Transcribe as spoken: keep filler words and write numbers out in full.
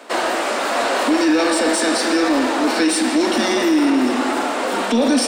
um milhão e setecentos mil no, no Facebook e todo esse